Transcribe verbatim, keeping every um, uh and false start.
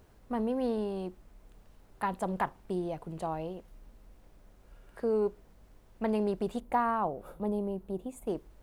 มันไม่มีการจำกัดปีอะคุณจอยคือมันยังมีปีที่เก้ามันยังมีปีที่สิบ